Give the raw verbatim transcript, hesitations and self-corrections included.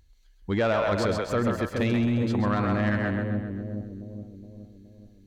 We got out, like I said, thirty fifteen, somewhere around in there.